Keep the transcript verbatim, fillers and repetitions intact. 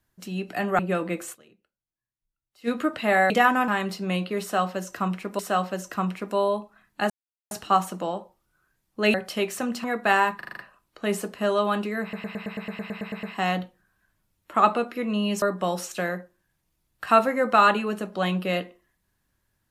deep and yogic sleep. To prepare, lay down on time to make yourself as comfortable, yourself as comfortable as possible. Later, take some time on your back, place a pillow under your head, prop up your knees or a bolster, cover your body with a blanket,